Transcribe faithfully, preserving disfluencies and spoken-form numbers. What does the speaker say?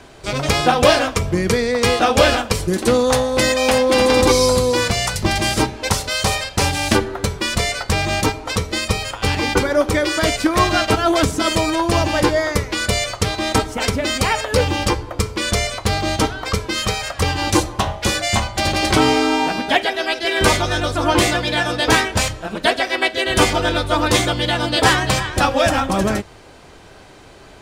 Está buena, bebé, está buena, de todo. Ay, pero que pechuga trajo esa bolúa, payé. Se hace bien. La muchacha que me tiene loco de los ojos lindos, mira dónde va. La muchacha que me tiene loco de los ojos lindos, mira dónde va. Está buena,